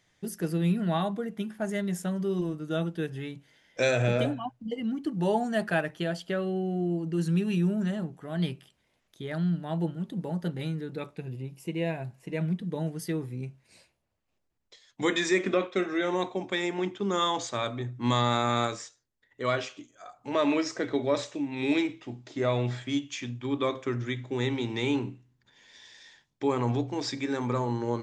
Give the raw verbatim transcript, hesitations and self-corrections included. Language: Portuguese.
músicas, ou em um álbum ele tem que fazer a missão do, do doutor Dre. E tem um Aham. álbum dele muito bom, né, cara? Que eu acho que é o dois mil e um, né? O Chronic. Que é um álbum muito bom também do doutor Dre, que seria, seria muito bom você ouvir. Vou dizer que doutor Dre eu não acompanhei muito não, sabe? Mas eu acho que uma música que eu gosto muito, que é um feat do doutor Dre com Eminem, pô, eu não vou conseguir lembrar o nome.